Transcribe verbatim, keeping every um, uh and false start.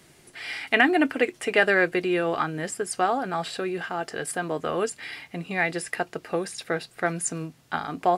And I'm going to put together a video on this as well, and I'll show you how to assemble those. And here I just cut the posts for, from some um, ball